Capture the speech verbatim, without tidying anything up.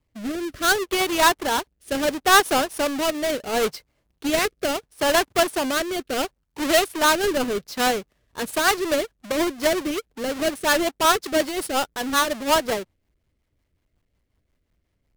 युमथांग केर यात्रा सहजतासँ सम्भव नहि अछि, किएक तँ सड़क पर सामान्यतः कुहेस लागल रहैत छै आ साँझमे बहुत जल्दी लगभग साढ़े पाँच बजेसँ अन्हार भऽ जाइत